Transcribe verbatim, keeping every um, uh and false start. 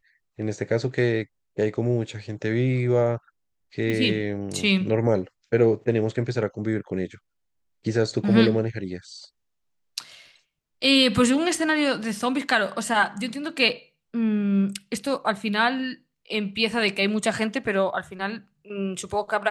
En este caso que, que hay como mucha gente viva, Sí, que mm, sí. normal, pero tenemos que empezar a convivir con ello. Quizás tú cómo lo Ujú. manejarías. Eh, pues en un escenario de zombies, claro, o sea, yo entiendo que mm, esto al final empieza de que hay mucha gente, pero al final mm, supongo que habrá